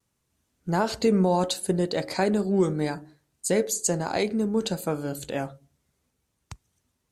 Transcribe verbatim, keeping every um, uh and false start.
Nach dem Mord findet er keine Ruhe mehr, selbst seine eigene Mutter verwirft er.